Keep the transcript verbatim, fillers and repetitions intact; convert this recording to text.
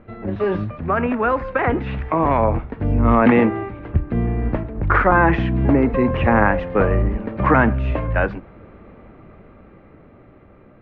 This is money well spent. Oh, no, I mean, crash may take cash, but crunch doesn't.